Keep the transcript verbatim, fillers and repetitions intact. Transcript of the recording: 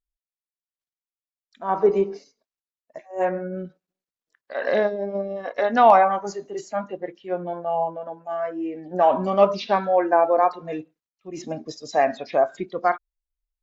Ah, vedi, ehm, eh, eh, no, è una cosa interessante perché io non ho, non ho mai, no, non ho, diciamo, lavorato nel turismo in questo senso, cioè affitto parchi